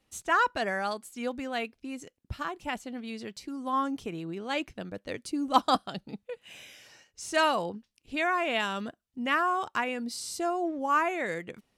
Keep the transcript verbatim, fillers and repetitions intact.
stop it, or else you'll be like, these podcast interviews are too long, Kitty. We like them, but they're too long. So here I am. Now I am so wired